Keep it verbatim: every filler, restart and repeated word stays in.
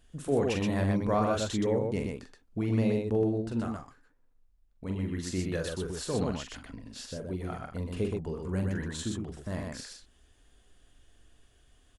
Fortune having brought us to your gate, we made bold to knock. When you received us with so much kindness that we are incapable of rendering suitable thanks,